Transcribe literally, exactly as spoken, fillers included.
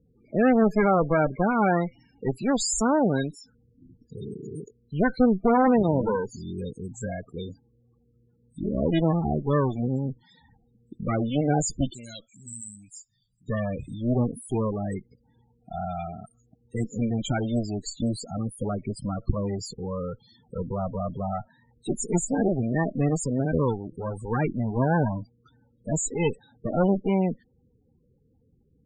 And even if you're not a bad guy, if you're silent, you're condoning all this. Yeah, exactly. Yeah, you know how it goes, man. By you not speaking up means that you don't feel like, uh, and then try to use the excuse, I don't feel like it's my place, or, or blah, blah, blah. It's, it's not even that, man. It's a matter of, of right and wrong. That's it. The only thing